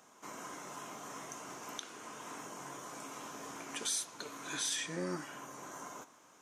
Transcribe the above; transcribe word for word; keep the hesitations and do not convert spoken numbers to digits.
Just put this here.